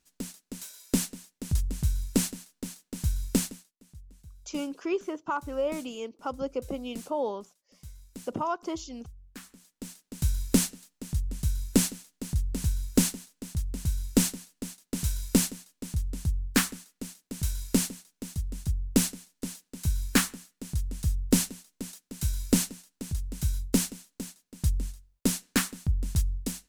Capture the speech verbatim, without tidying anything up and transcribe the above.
To increase his popularity in public opinion polls, the politician